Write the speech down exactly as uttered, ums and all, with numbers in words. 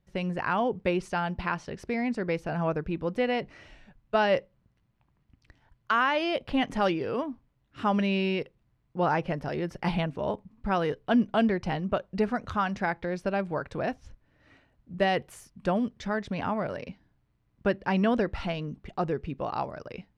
things out based on past experience or based on how other people did it. But I can't tell you how many, well, I can tell you it's a handful, probably un- under ten, but different contractors that I've worked with that don't charge me hourly. But I know they're paying other people hourly.